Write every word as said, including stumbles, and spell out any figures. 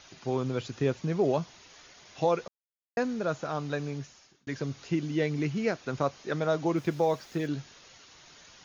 på universitetsnivå. Har ändrats anläggnings liksom tillgängligheten? För att jag menar, går du tillbaks till